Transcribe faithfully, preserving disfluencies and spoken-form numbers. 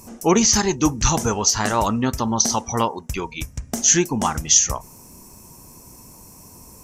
ओडिशा रे दुग्ध व्यवसाय अन्यतम सफल उद्योगी श्री कुमार मिश्र।